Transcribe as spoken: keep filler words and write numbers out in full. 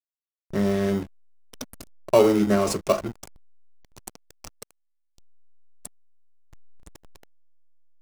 And all we need now is a button.